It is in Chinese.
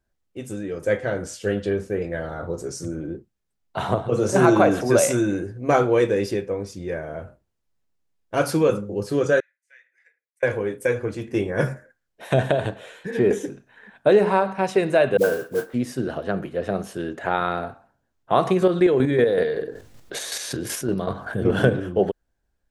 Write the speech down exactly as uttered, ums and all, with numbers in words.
一直有在看《Stranger Things》啊，或者是啊，或者是它快出就了耶。是漫威的一些东西啊。啊，出了我出了再再回再回去订啊。确实，而且他他现在的的趋势好像比较像是他，好像听说六月十四吗？嗯嗯嗯，